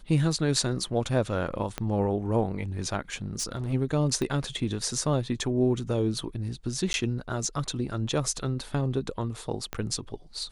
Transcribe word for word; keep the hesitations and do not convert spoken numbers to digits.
He has no sense whatever of moral wrong in his actions, and he regards the attitude of society toward those in his position as utterly unjust and founded on false principles.